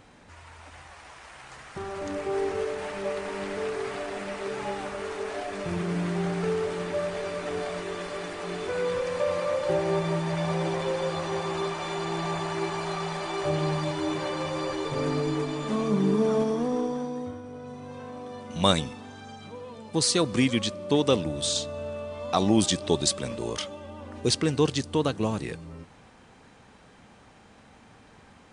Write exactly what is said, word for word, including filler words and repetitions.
Mãe, você é o brilho de toda luz, a luz de todo esplendor, o esplendor de toda glória.